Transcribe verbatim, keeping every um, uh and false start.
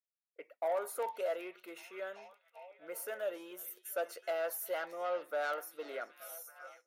It also carried Christian missionaries such as Samuel Wells Williams.